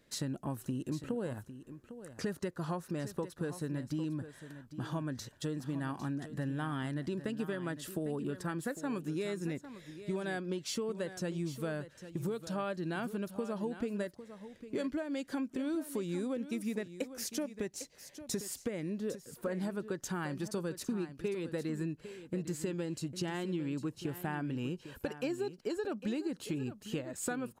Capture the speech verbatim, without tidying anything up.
of the employer. Cliff Decker-Hofmeyr spokesperson Nadeem Mohammed joins me now on the line. Nadeem, thank you very much for your time. It's that time of the year, isn't it? You want to make sure that uh, you've uh, you've worked hard enough, and of course are hoping that your employer may come through for you and give you that extra bit to spend and have a good time, just over a two-week period that is in, in December into January with your family. But is it is it obligatory here? Some of